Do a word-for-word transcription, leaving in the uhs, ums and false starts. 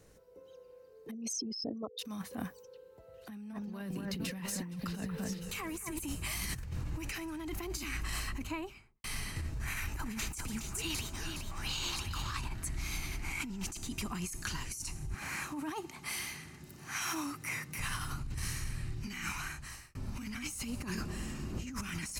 I miss you so much, Martha. I'm not I'm worthy, worthy to dress in your clothes. Carrie, sweetie, we're going on an adventure, okay? But we need to be really, really, really quiet. And you need to keep your eyes closed. All right? Oh, good girl. Now, when I say go, you run as